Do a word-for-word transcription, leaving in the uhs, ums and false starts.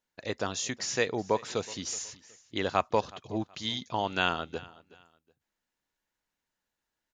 est un succès au box-office. Il rapporte roupies en Inde.